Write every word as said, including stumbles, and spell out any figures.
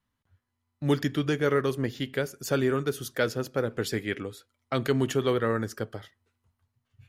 Multitud de guerreros mexicas salieron de sus casas para perseguirlos, aunque muchos lograron escapar.